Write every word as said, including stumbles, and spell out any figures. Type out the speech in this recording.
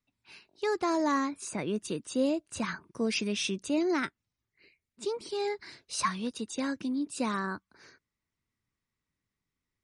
又到了小月姐姐讲故事的时间啦！今天小月姐姐要给你讲